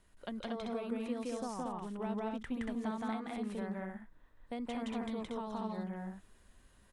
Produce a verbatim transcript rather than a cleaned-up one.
until, until a grain feels soft when rubbed between the thumb and finger, then turn into a colander.